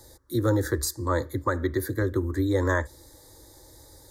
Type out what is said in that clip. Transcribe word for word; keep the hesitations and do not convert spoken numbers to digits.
even if it's my, it might be difficult to reenact